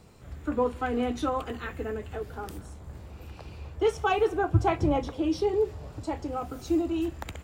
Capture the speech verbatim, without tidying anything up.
for both financial and academic outcomes. This fight is about protecting education, protecting opportunity,